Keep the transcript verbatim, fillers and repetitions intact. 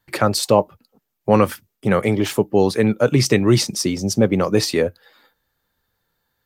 You can't stop one of, you know, English football's, in at least in recent seasons, maybe not this year,